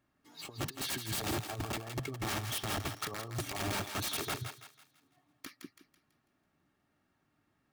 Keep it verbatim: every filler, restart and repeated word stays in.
For this reason, I would like to mention the Girl Power Festival.